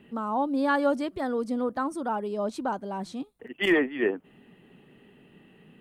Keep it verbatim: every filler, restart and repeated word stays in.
မောင်မြေယာရော်ကျေးပြန်လို့ချင်းလို့တောင်းဆိုတာတွေရောရှိပါသလားရှင်ရှိတယ်ရှိတယ်